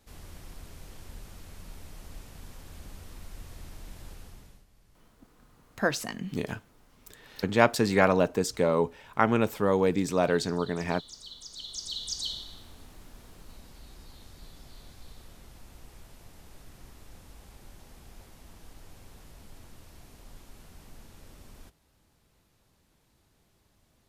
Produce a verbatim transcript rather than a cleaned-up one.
person. Yeah. When Jap says you got to let this go, I'm going to throw away these letters and we're going to have...